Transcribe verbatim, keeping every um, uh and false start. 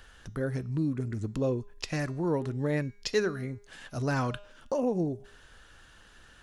The bear had moved under the blow. Tad whirled and ran, tittering aloud. "Oh!"